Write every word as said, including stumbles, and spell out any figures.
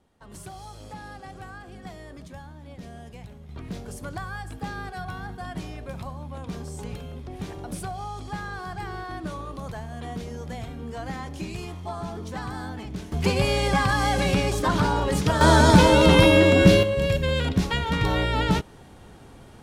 I'm so done, I cry, let me try it again. Cause my life's not a one that ever over will see. I'm so glad I know more than I knew then. Gonna keep on drowning till I reach the harvest ground.